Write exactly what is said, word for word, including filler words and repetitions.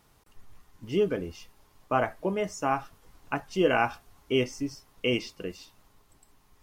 Diga-lhes para começar a tirar esses extras.